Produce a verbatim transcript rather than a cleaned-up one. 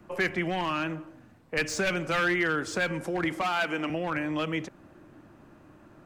fifty-one at seven thirty or seven forty-five in the morning, let me tell you,